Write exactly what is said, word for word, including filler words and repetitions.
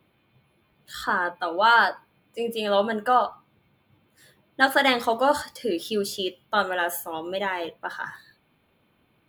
ค่ะ แต่ว่าจริง ๆ แล้วมันก็ นักแสดงเขาก็ ถือคิวชีตตอนเวลาซ้อมไม่ได้เปล่าคะ?